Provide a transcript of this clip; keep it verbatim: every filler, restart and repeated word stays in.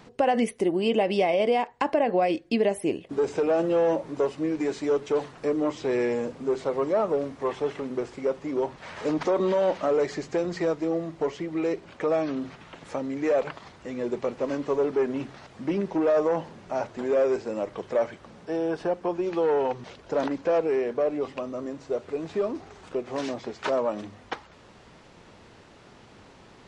para distribuir la vía aérea a Paraguay y Brasil. Desde el año dos mil dieciocho hemos eh, desarrollado un proceso investigativo en torno a la existencia de un posible clan familiar en el departamento del Beni vinculado a actividades de narcotráfico. Eh, se ha podido tramitar eh, varios mandamientos de aprehensión. Personas estaban